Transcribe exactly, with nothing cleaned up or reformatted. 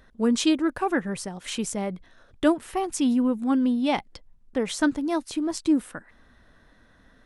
When she had recovered herself, she said, "Don't fancy you have won me yet. There's something else you must do first."